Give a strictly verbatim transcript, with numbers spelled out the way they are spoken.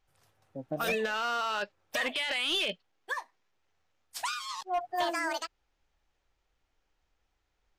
अल्लाह, कर क्या रहे हैं ये?